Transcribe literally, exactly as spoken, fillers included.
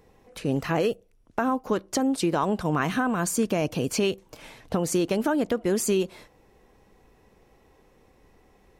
團體，包括真主黨同埋哈馬斯嘅旗幟。同時，警方亦都表示，